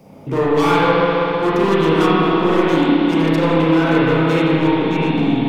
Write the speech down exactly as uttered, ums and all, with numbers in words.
dow mayo kotoji hamɓe koɗi ina tawni maare dongeji makko ɗiɗi ɗi